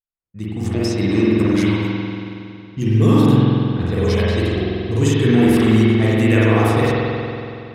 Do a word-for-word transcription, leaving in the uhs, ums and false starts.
Découvrant ces mondes dans le jardin. « Une morte ? » interrogea Pietro, brusquement effrayé à l'idée d'avoir affaire